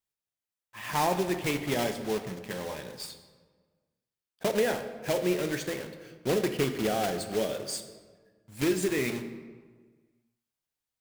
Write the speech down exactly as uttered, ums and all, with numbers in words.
How do the K P Is work in the Carolinas? Help me out. Help me understand. One of the K P Is was visiting